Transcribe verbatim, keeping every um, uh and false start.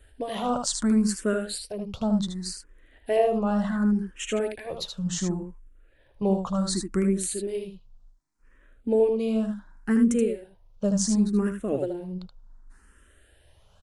My heart springs first and plunges, ere my hand strike out on shore. More close it brings to me, more near and dear than seems my fatherland.